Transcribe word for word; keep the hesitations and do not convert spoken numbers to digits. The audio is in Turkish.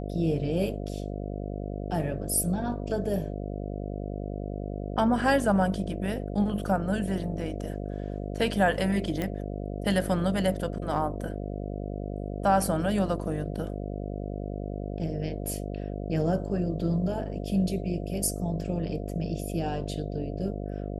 giyerek arabasına atladı. Ama her zamanki gibi unutkanlığı üzerindeydi. Tekrar eve girip telefonunu ve laptopunu aldı. Daha sonra yola koyuldu. Evet, yola koyulduğunda ikinci bir kez kontrol etme ihtiyacı duydu.